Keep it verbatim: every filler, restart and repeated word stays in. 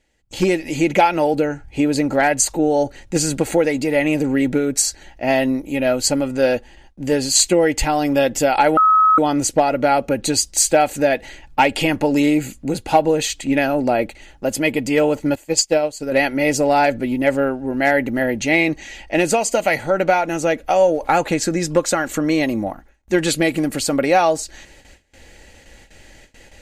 he had, he had gotten older. He was in grad school. This is before they did any of the reboots and, you know, some of the, the storytelling that uh, I won't go on the spot about, but just stuff that I can't believe was published, you know, like let's make a deal with Mephisto so that Aunt May's alive, but you never were married to Mary Jane. And it's all stuff I heard about. And I was like, oh, okay, so these books aren't for me anymore. They're just making them for somebody else.